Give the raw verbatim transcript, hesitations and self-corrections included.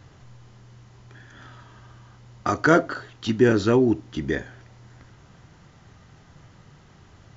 А как тебя зовут тебя?